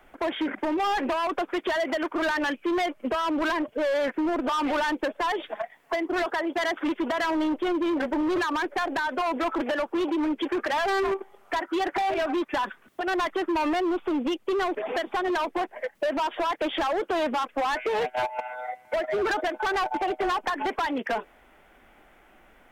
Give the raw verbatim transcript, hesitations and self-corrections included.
Apă și spumă, două auto speciale de lucru la înălțime, două ambulanțe SMUR, două ambulanțe SAJ pentru localizarea și lichidarea unui incendiu izbucnit la mansarda a două blocuri de locuit din municipiul Craiova, cartier Căiovița. Până în acest moment nu sunt victime, persoanele au fost evacuate și autoevacuate. O singură persoană a suferit un atac de panică.